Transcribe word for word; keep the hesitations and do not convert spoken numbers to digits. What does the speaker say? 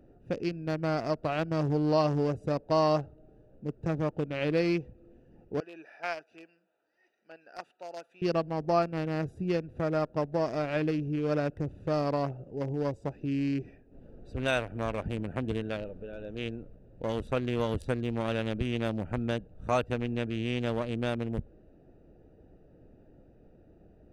فإنما أطعمه الله وسقاه، متفق عليه. وللحاكم: من أفطر في رمضان ناسيا فلا قضاء عليه ولا كفارة، وهو صحيح. بسم الله الرحمن الرحيم، الحمد لله رب العالمين، وأصلي وأسلم على نبينا محمد خاتم النبيين وإمام المتقين